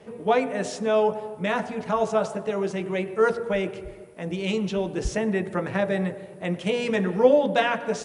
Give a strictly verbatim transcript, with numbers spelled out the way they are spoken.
White as snow, Matthew tells us that there was a great earthquake, and the angel descended from heaven and came and rolled back the